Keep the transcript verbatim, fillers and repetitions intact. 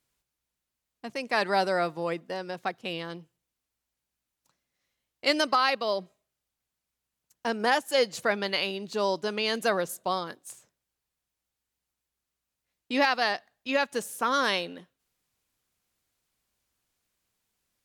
I think I'd rather avoid them if I can. In the Bible, a message from an angel demands a response. You have a you have to sign